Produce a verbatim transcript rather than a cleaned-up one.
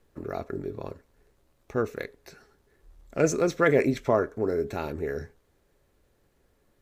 Drop it and move on. Perfect. Let's, let's break out each part one at a time here.